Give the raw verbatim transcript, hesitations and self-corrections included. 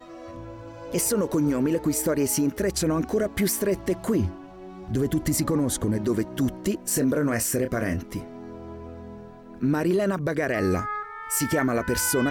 E sono cognomi le cui storie si intrecciano ancora più strette qui, dove tutti si conoscono e dove tutti sembrano essere parenti. Marilena Bagarella si chiama la persona